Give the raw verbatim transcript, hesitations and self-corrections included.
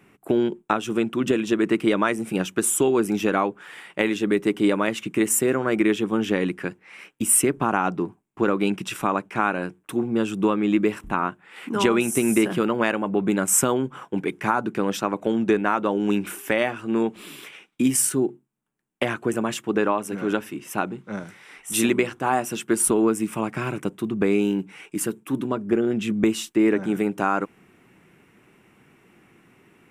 com a juventude L G B T Q I A mais, enfim, as pessoas em geral L G B T Q I A mais, que cresceram na igreja evangélica e separado por alguém que te fala, cara, tu me ajudou a me libertar. Nossa. De eu entender que eu não era uma abominação, um pecado, que eu não estava condenado a um inferno. Isso é a coisa mais poderosa é. que eu já fiz, sabe? É. De Sim. libertar essas pessoas e falar, cara, tá tudo bem. Isso é tudo uma grande besteira é. que inventaram.